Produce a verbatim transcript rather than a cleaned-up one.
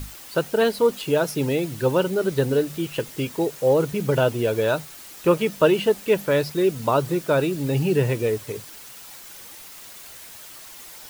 सत्रह सौ छियासी में गवर्नर जनरल की शक्ति को और भी बढ़ा दिया गया क्योंकि परिषद के फैसले बाध्यकारी नहीं रह गए थे।